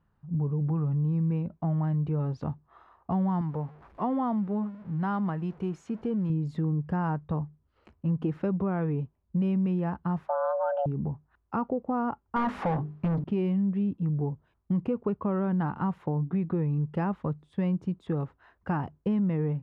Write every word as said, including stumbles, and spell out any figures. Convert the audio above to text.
gburugburu n'ime ọnwa ndị ọzọ. Ọnwa mbụ ọnwa mbụ na-amalite site n'izu nke atọ nke Febụwarị, na-eme ya afọ ọhụrụ Igbo. Akwụkwọ afọ nke nri Igbo nke kwekọrọ na afọ Gregori nke afọ twenty twelve ka e mere